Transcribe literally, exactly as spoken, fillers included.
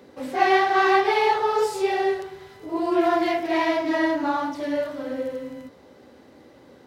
Faire aller aux cieux, où l'on est pleinement heureux.